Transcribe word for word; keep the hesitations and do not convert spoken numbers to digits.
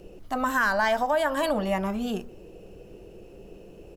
แต่มหาลัยเขาก็ยังให้หนูเรียนนะพี่